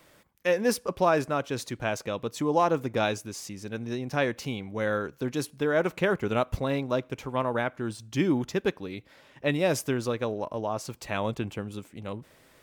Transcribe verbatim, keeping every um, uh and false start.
And this applies not just to Pascal, but to a lot of the guys this season and the entire team, where they're just, they're out of character. They're not playing like the Toronto Raptors do typically. And yes, there's like a, a loss of talent in terms of, you know,